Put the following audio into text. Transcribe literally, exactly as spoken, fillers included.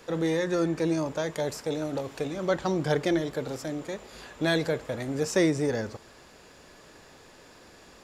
भी है जो इनके लिए होता है, कैट्स के लिए और डॉग के लिए, बट हम घर के नेल कटर से इनके नेल कट करेंगे जिससे ईजी रहे। तो